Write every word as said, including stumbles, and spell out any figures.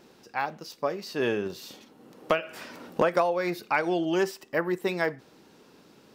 Let's add the spices. But like always, I will list everything I've